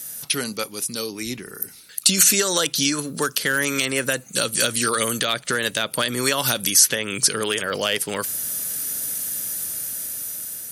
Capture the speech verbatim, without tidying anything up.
doctrine but with no leader. Do you feel like you were carrying any of that, of, of your own doctrine at that point? I mean, we all have these things early in our life when we're